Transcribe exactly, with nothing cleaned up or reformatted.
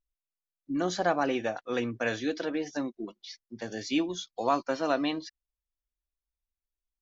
No serà vàlida la impressió a través d'engunys, d'adhesius o altres elements que